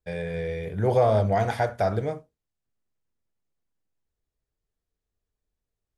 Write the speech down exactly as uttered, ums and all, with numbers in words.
آه، لغة معينة حابب تتعلمها؟